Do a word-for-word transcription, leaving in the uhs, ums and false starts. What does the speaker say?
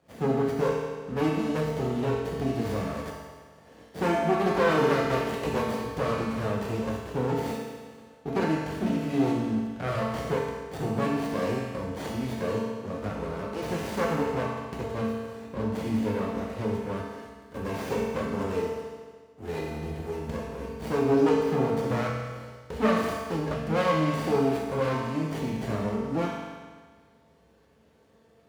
for which there may be nothing yet to be desired. So we're going to go over that next one starting now here, of course. We're going to be previewing our trip to Wednesday on Tuesday, like that one out. It's a seven o'clock kickoff on Tuesday night at Hillsborough, and they sit quite early, really need to win, don't we? So we'll look forward to that. Plus, in a brand new series on our YouTube channel, look